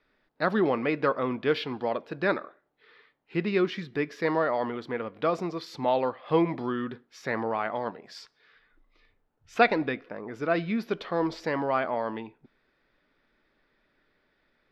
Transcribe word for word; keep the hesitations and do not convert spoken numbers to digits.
Everyone made their own dish and brought it to dinner. Hideyoshi's big samurai army was made up of dozens of smaller, home-brewed samurai armies. Second big thing is that I use the term samurai army